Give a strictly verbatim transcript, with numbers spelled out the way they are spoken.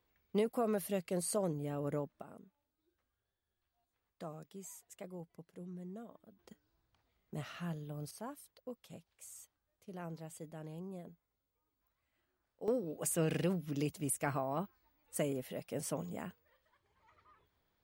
Nu kommer fröken Sonja och Robban. Dagis ska gå på promenad med hallonsaft och kex till andra sidan ängen. Åh, så roligt vi ska ha, säger fröken Sonja.